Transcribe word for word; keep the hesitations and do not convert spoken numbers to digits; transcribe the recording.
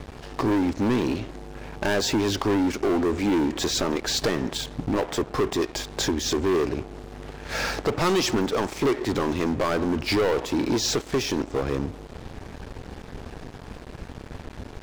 grieve me, as he has grieved all of you to some extent, not to put it too severely. The punishment inflicted on him by the majority is sufficient for him.